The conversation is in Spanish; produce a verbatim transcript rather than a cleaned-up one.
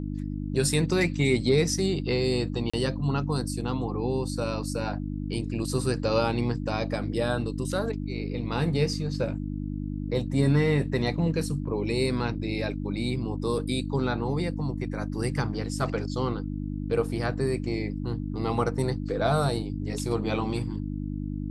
Yo siento de que Jesse eh, tenía ya como una conexión amorosa, o sea, e incluso su estado de ánimo estaba cambiando. Tú sabes de que el man Jesse, o sea, él tiene, tenía como que sus problemas de alcoholismo, todo, y con la novia como que trató de cambiar esa persona. Pero fíjate de que mm, una muerte inesperada y Jesse volvió a lo mismo.